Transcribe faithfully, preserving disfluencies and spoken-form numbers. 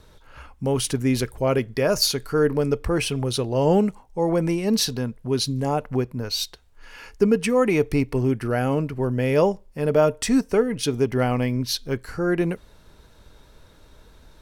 Most of these aquatic deaths occurred when the person was alone or when the incident was not witnessed. The majority of people who drowned were male, and about two-thirds of the drownings occurred in